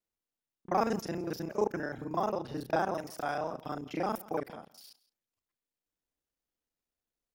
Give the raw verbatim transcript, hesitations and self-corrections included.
Robinson was an opener who modeled his battling style upon Geoff Boycott's.